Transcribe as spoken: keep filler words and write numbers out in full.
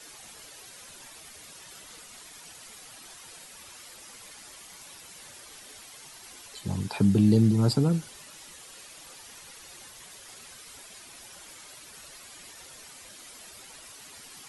تمام. بتحب الليمبي مثلا؟